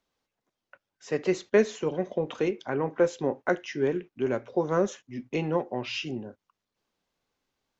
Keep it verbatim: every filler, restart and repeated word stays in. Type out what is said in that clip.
Cette espèce se rencontrait à l'emplacement actuel de la province du Henan en Chine.